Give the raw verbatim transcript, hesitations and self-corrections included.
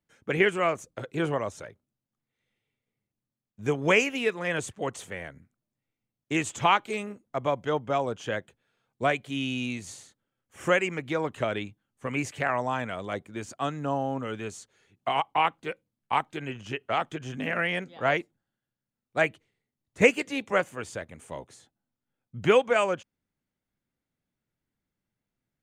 But here's what I'll, here's what I'll say. The way the Atlanta sports fan is talking about Bill Belichick like he's Freddie McGillicuddy from East Carolina, like this unknown or this octa, octogen, octogenarian, yes. right? Like, take a deep breath for a second, folks. Bill Belichick